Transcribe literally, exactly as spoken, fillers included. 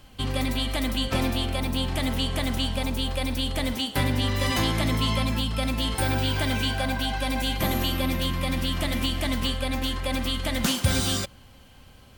Gonna be, gonna be, gonna be, gonna be, gonna be, gonna be, gonna be, gonna be, gonna be, gonna be, gonna be, gonna be, gonna be, gonna be, gonna be, gonna be, gonna be, gonna be, gonna be, gonna be, gonna be, gonna be, gonna be, gonna be, gonna be, gonna be, gonna be, gonna be.